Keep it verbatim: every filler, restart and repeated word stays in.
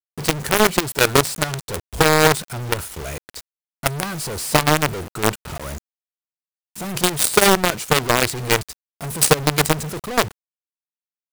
It encourages the listener to pause and reflect, and that's a sign of a good poem. Thank you so much for writing it and for sending it into the club.